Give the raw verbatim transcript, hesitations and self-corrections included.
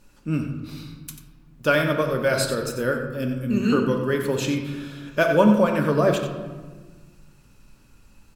Hmm. Diana Butler Bass starts there in, in mm-hmm. her book Grateful. She, at one point in her life,